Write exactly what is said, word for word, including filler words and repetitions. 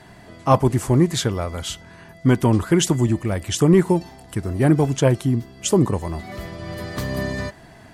Από τη Φωνή της Ελλάδας, με τον Χρήστο Βουγιουκλάκη στον ήχο και τον Γιάννη Παπουτσάκη στο μικρόφωνο.